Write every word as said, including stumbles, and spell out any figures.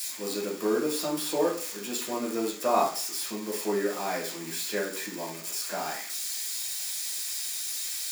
Was it a bird of some sort, or just one of those dots that swim before your eyes when you stare too long at the sky?